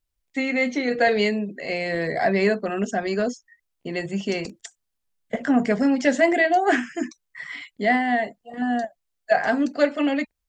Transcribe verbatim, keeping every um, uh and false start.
Sí, de hecho yo también eh, había ido con unos amigos y les dije, es como que fue mucha sangre, ¿no? Ya, ya, a un cuerpo no le